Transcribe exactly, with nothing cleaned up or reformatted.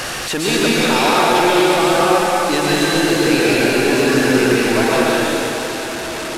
To me, the power